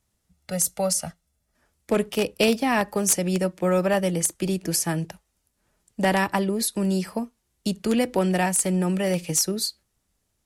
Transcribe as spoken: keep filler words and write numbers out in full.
tu esposa, porque ella ha concebido por obra del Espíritu Santo. Dará a luz un hijo, y tú le pondrás el nombre de Jesús,